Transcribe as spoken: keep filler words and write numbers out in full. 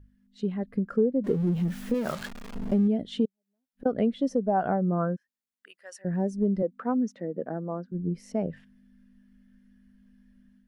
She had concluded that he had failed, and yet she felt anxious about Armand because her husband had promised her that Armand would be safe.